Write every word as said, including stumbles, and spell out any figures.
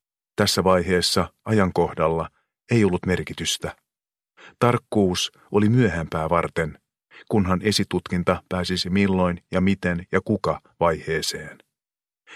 Tässä vaiheessa ajankohdalla ei ollut merkitystä. Tarkkuus oli myöhempää varten, kunhan esitutkinta pääsisi milloin ja miten ja kuka vaiheeseen.